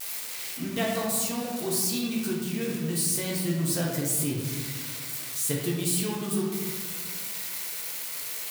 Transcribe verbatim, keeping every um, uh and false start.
Une attention aux signes que Dieu ne cesse de nous adresser. Cette mission nous oblige.